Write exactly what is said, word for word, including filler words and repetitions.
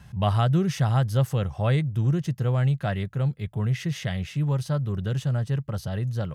बहादूर शाह जफर हो एक दूरचित्रवाणी कार्यक्रम एकुणीसशें श्यायशीं वर्सा दूरदर्शनाचेर प्रसारीत जालो.